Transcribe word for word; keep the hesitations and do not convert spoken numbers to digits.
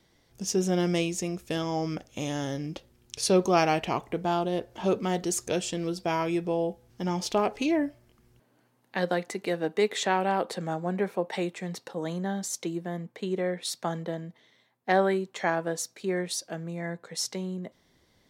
This is an amazing film, and so glad I talked about it. Hope my discussion was valuable, and I'll stop here. I'd like to give a big shout out to my wonderful patrons Polina, Stephen, Peter, Spunden, Ellie, Travis, Pierce, Amir, Christine,